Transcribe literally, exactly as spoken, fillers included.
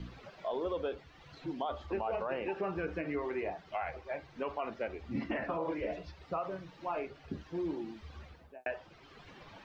a little bit too much for this my brain. This one's going to send you over the edge. All right. Okay. No pun intended. Over the edge. Southern flight proves that